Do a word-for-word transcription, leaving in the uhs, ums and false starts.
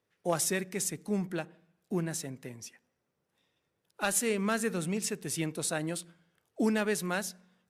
o hacer que se cumpla una sentencia. Hace más de dos mil setecientos años, una vez más,